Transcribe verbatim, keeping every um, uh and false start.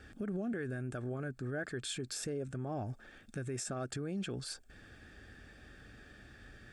What wonder then that one of the records should say of them all that they saw two angels?